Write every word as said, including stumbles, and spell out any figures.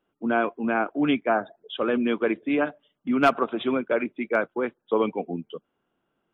una, una única solemne Eucaristía y una procesión eucarística después, todo en conjunto.